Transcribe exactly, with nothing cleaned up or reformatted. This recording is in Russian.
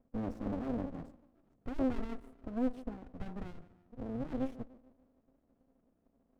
нашим добром, что у нас лично добро, лично